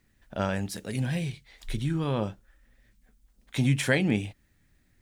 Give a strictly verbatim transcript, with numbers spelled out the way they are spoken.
uh, and say, like, you know, hey, could you uh, can you train me?